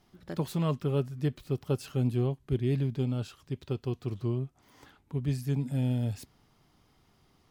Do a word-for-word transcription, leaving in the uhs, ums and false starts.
токсон алтыга депутат катышкан жок, бир элүүдөн ашык депутат отурду. Бул биздин